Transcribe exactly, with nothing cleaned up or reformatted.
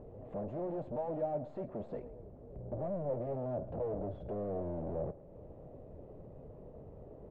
for Julius Bolyard's secrecy. Why have you not told the story yet?